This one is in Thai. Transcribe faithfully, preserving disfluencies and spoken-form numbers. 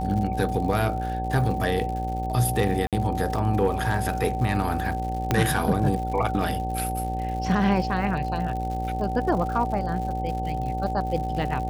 แต่ผมว่าถ้าผมไปออสเตรเลียนี่ผมจะต้องโดนค่าสเต็กแน่นอนครับได้ข่าวว่าเนื้ออร่อยใช่ใช่ค่ะใช่ค่ะแต่ถ้าเกิดว่าเข้าไปร้านสเต็กอะไรเงี้ยก็จะเป็นอีกระดับ